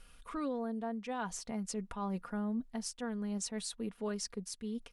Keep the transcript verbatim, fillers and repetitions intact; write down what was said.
"Cruel and unjust," answered Polychrome, as sternly as her sweet voice could speak.